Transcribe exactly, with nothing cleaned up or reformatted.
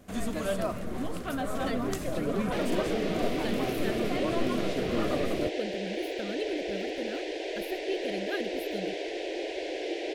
కొంతమంది స్థానికుల ప్రవర్తన ఆసక్తికరంగా అనిపిస్తుంది.